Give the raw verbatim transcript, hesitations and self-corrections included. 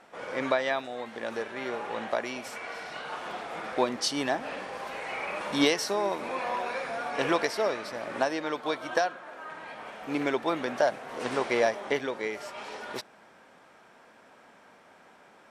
en Bayamo o en Pinar del Río o en París o en China, y eso es lo que soy, o sea, nadie me lo puede quitar ni me lo puede inventar, es lo que hay, es lo que es.